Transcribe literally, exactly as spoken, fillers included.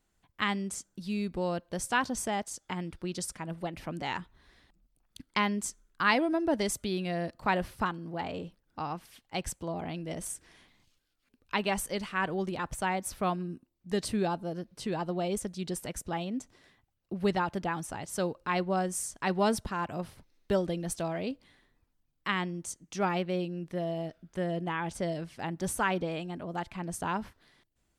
And you bought the starter set, and we just kind of went from there. And I remember this being a quite a fun way of exploring this. I guess it had all the upsides from the two other the two other ways that you just explained, without the downside. So I was I was part of building the story and driving the the narrative and deciding and all that kind of stuff.